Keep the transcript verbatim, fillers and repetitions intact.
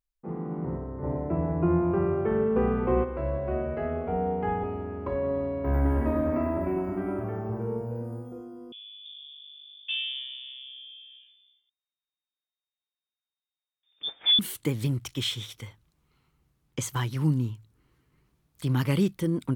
Fünfte Windgeschichte. Es war Juni. Die Margeriten und